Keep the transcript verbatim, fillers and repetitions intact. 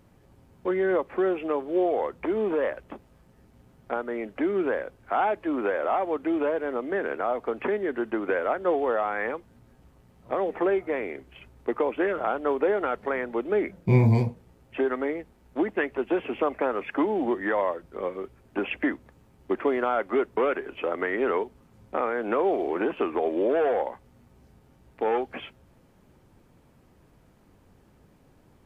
Well, you're a prisoner of war. Do that. I mean, do that. I do that. I will do that in a minute. I'll continue to do that. I know where I am. I don't play games because they're, I know they're not playing with me. Mm-hmm. See what I mean? We think that this is some kind of schoolyard uh, dispute between our good buddies. I mean, you know, I mean, no, this is a war, folks.